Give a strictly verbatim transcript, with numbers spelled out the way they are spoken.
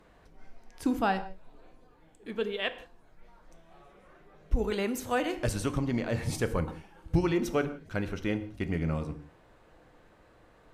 Zufall. Über die App. Pure Lebensfreude. Also so kommt ihr mir eigentlich nicht davon. Pure Lebensfreude, kann ich verstehen, geht mir genauso.